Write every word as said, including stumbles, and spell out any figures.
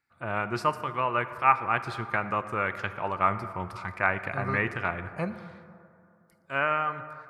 Uh, dus dat vond ik wel een leuke vraag om uit te zoeken en dat uh, kreeg ik alle ruimte voor om te gaan kijken en, en mee te rijden. En? Um,